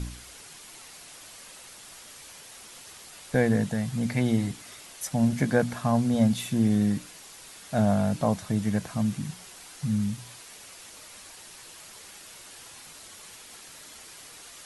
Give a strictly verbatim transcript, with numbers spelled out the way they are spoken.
对对对，你可以从这个汤面去呃倒推这个汤底。嗯。